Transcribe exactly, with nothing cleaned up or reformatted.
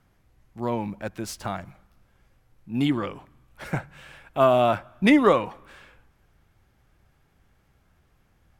Rome at this time. Nero. uh, Nero.